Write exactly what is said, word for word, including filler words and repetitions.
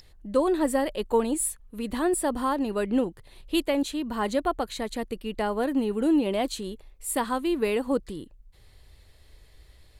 दोन हजार एकोणीस विधानसभा निवडणूक ही त्यांची भाजप पक्षाच्या तिकिटावर निवडून येण्याची सहावी वेळ होती.